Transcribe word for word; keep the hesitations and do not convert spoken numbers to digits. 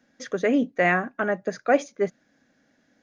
keskuse ehitaja annetas kastidest